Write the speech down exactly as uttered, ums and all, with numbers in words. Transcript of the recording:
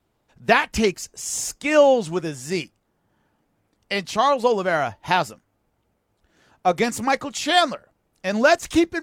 That takes skills with a Z. And Charles Oliveira has them. Against Michael Chandler. And let's keep in